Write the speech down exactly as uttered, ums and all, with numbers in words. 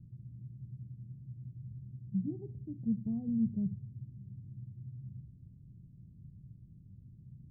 девочки в купальниках.